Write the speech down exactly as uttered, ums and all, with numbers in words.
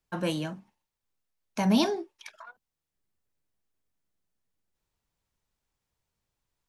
عربية. تمام.